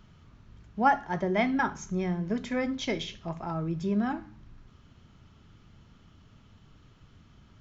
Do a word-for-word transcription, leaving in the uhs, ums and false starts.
What are the landmarks near Lutheran Church of Our Redeemer?